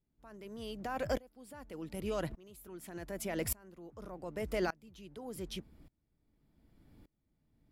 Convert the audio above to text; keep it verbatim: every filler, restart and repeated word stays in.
pandemiei, dar refuzate ulterior. Ministrul Sănătății Alexandru Rogobete la Digi douăzeci